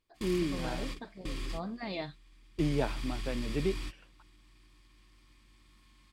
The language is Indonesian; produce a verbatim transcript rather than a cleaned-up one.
Iya. Baru pakai zona ya? Iya, makanya. Jadi